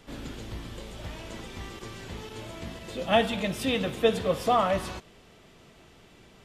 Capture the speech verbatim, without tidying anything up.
So as you can see, the physical size